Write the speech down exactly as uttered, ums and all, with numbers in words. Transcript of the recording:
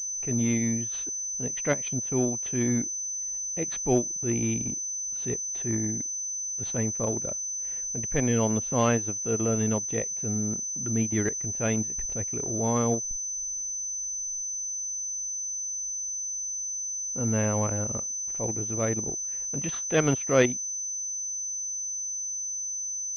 can use an extraction tool to export the zip to the same folder, and depending on the size of the learning object and the media it contains, it can take a little while. And now our folder is available. And just to demonstrate